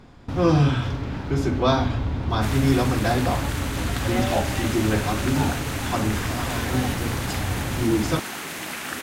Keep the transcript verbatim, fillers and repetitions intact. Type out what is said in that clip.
รู้สึกว่ามาที่นี่แล้วมันได้แบบดีท็อกซ์จริงๆเลยครับที่ผ่อนคลายอยู่สัก